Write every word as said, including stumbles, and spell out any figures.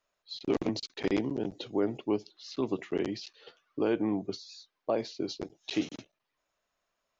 Servants came and went with silver trays laden with spices and tea.